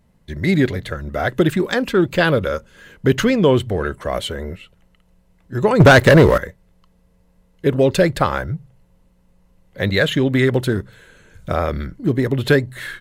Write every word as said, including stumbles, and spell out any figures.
immediately turned back. But if you enter Canada between those border crossings, you're going back anyway. It will take time. And yes, you'll be able to um, you'll be able to take